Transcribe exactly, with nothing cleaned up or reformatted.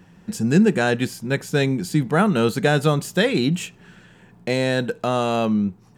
And then the guy just, next thing Steve Brown knows, the guy's on stage, and um,